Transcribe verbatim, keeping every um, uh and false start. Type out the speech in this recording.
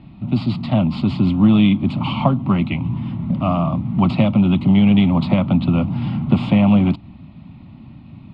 This is tense. This is really, it's heartbreaking uh, what's happened to the community and what's happened to the, the family.